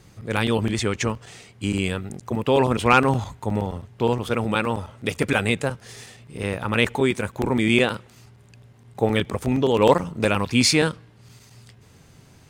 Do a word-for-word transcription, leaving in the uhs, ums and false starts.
del año dos mil dieciocho y um, como todos los venezolanos, como todos los seres humanos de este planeta, eh, amanezco y transcurro mi día con el profundo dolor de la noticia